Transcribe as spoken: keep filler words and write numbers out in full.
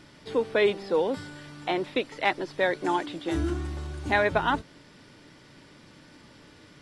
feed source and fix atmospheric nitrogen. However, after